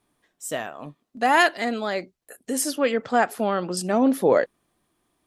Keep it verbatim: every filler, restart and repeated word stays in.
So that and like this is what your platform was known for.